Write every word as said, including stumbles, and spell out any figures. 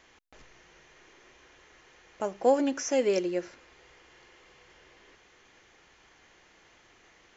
полковник савельев